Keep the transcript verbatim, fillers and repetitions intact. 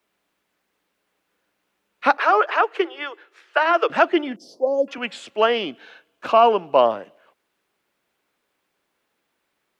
How, how, how can you fathom, how can you try to explain Columbine